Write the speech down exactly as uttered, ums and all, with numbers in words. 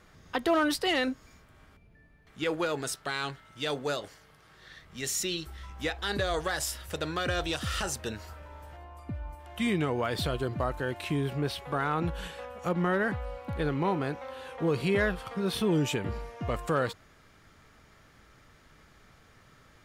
I don't understand. You will, Miss Brown. You will. You see, you're under arrest for the murder of your husband. Do you know why Sergeant Barker accused Miss Brown of murder? In a moment, we'll hear the solution. But first...